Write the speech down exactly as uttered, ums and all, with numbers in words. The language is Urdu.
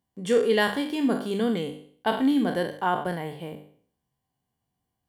جو علاقے کے مکینوں نے اپنی مدد آپ بنائی ہے۔